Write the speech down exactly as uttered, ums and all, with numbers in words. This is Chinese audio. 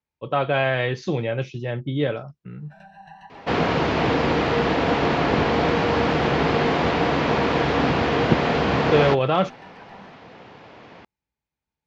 我大概四五年的时间毕业了，嗯。对，我当时。